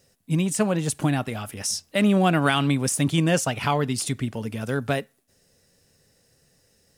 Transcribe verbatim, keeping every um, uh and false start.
You need someone to just point out the obvious. Anyone around me was thinking this, like, how are these two people together? But